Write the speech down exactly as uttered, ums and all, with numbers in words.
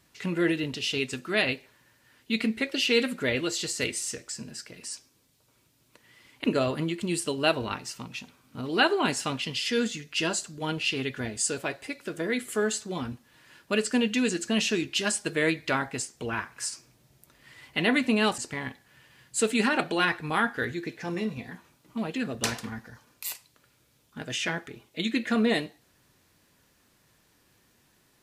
converted into shades of gray, you can pick the shade of gray, let's just say six in this case, and go and you can use the levelize function. Now, the levelize function shows you just one shade of gray. So if I pick the very first one, what it's going to do is it's going to show you just the very darkest blacks. And everything else is transparent. So if you had a black marker, you could come in here. Oh, I do have a black marker. I have a Sharpie. And you could come in